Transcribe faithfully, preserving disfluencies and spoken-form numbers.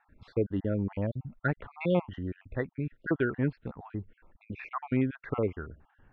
said the young man. "I command you to take me thither instantly, and show me the treasure."